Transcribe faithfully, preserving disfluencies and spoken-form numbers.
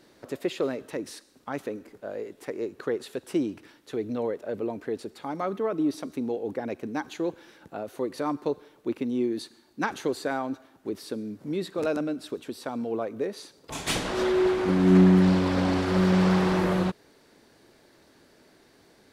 Artificial, and it takes, I think, uh, it, it creates fatigue to ignore it over long periods of time. I would rather use something more organic and natural. Uh, for example, we can use natural sound with some musical elements, which would sound more like this.